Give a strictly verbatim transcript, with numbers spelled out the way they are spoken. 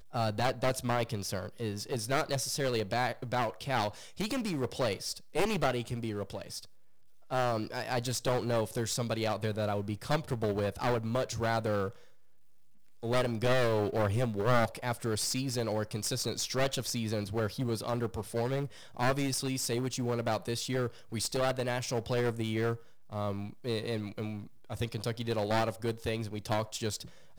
Uh, that that's my concern. Is is not necessarily about about Cal. He can be replaced. Anybody can be replaced. Um, I, I just don't know if there's somebody out there that I would be comfortable with. I would much rather let him go or him walk after a season or a consistent stretch of seasons where he was underperforming. Obviously, say what you want about this year. We still had the National Player of the Year, um, and, and I think Kentucky did a lot of good things. We talked just